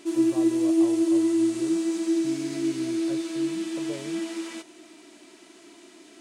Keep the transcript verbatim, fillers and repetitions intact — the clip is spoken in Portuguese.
o valor ao, ao dinheiro, e assim também